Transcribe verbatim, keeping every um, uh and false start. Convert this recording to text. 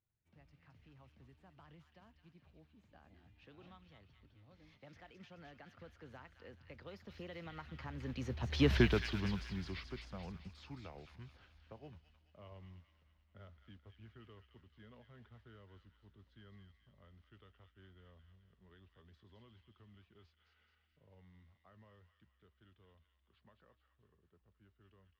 Werte Kaffeehausbesitzer, Barista, wie die Profis sagen. Ja. Schönen guten Morgen, Michael. Guten Morgen. Wir haben es gerade eben schon äh, ganz kurz gesagt, äh, der größte Fehler, den man machen kann, sind diese Papierfilter zu benutzen, die so spitz nach unten zulaufen. Warum? Ähm, ja, die Papierfilter produzieren auch einen Kaffee, aber sie produzieren einen Filterkaffee, der im Regelfall nicht so sonderlich bekömmlich ist. Ähm, einmal gibt der Filter Geschmack ab, äh, der Papierfilter.